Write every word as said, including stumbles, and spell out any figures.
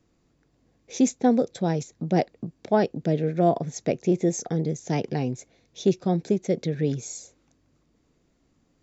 she stumbled twice but buoyed by the roar of spectators on the sidelines she completed the race